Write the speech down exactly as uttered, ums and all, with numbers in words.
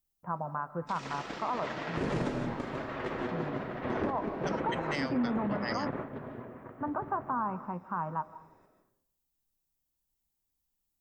ทำออกมาคือสั่งมาก็อร่อยอืมก็เป็นแนวแบบไหนอ่ะมันก็สไตล์คล้ายๆละ